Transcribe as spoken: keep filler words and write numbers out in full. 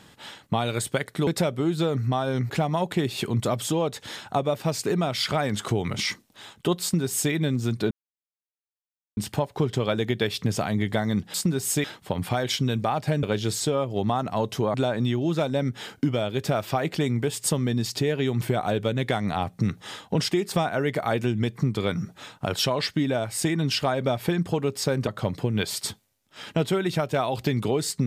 Mal respektlos, bitterböse, mal klamaukig und absurd, aber fast immer schreiend komisch. Dutzende Szenen sind in ins popkulturelle Gedächtnis eingegangen. Dutzende Szenen vom feilschenden Bartender, Regisseur, Romanautor in Jerusalem über Ritter Feigling bis zum Ministerium für alberne Gangarten. Und stets war Eric Idle mittendrin. Als Schauspieler, Szenenschreiber, Filmproduzent, Komponist. Natürlich hat er auch den größten